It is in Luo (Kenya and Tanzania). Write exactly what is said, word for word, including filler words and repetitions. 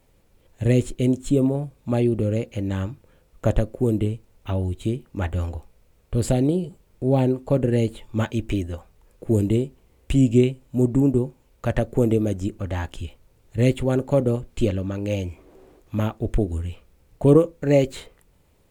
Rech en chiemo mayudore e nam kata kuonde aoche madongo. To sani wan kod rech ma ipidho kuonde pige modundo kata kuonde ma ji odakie. Rech wan kodo tielo mang'eny ma opogore. Koro rech